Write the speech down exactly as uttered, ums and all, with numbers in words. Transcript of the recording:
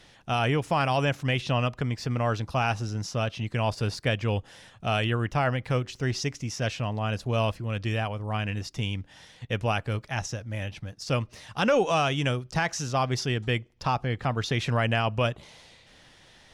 Uh, you'll find all the information on upcoming seminars and classes and such, and you can also schedule uh, your Retirement Coach three sixty session online as well if you want to do that with Ryan and his team at Black Oak Asset Management. So I know, uh, you know, taxes is obviously a big topic of conversation right now, but